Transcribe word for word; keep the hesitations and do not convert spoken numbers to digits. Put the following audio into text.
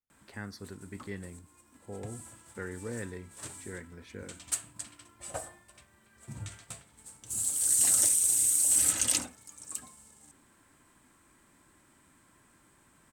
cancelled at the beginning or very rarely during the show.